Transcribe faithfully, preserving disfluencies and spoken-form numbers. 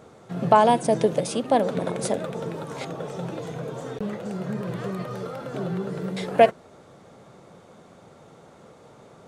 बाला चतुर्दशी पर्व मनाउँछन्।